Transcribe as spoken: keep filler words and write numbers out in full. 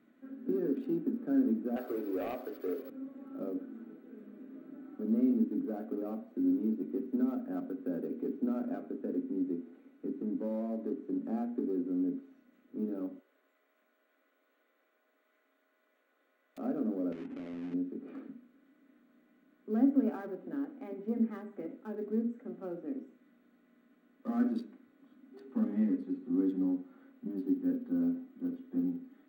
Fear of sheep is kind of exactly the opposite of, the name is exactly opposite of the music. It's not apathetic. It's not apathetic music. It's involved. It's an activism. It's, you know, I don't know what I would call music. Leslie Arbuthnot and Jim Haskett are the group's composers. I just, for me, it's just original music that uh, that's been